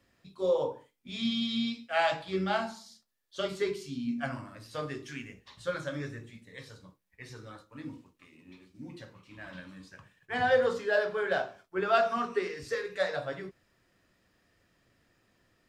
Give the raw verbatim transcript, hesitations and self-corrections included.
Y a uh, ¿quién más? Soy sexy. Ah, no, no, esas son de Twitter. Son las amigas de Twitter. Esas no. Esas no las ponemos porque es mucha cochinada en la mesa. Ven a ver, Ciudad de Puebla. Boulevard Norte, cerca de la Fayuca.